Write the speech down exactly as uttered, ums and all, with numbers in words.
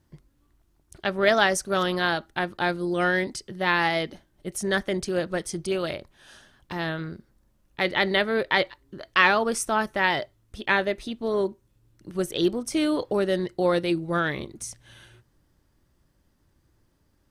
I've realized growing up, I've, I've learned that it's nothing to it but to do it. Um, I, I never, I, I always thought that either people was able to, or then, or they weren't.